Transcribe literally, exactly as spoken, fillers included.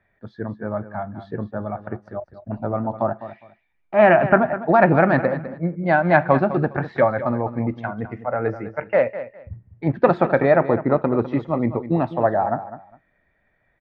si rompeva il cambio, si rompeva la frizione, si rompeva il motore. Era, per me, guarda che veramente mi ha, mi ha causato depressione quando avevo quindici anni di fare Alesi, perché in tutta la sua carriera poi pilota velocissimo ha vinto una sola gara,